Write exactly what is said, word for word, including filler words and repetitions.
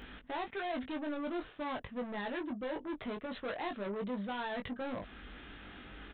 After I have given a little thought to the matter, the boat will take us wherever we desire to go.